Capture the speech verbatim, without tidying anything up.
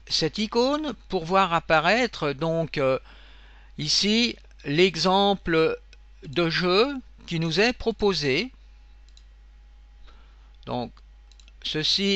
cette icône pour voir apparaître donc euh, ici l'exemple de jeu qui nous est proposé. Donc ceci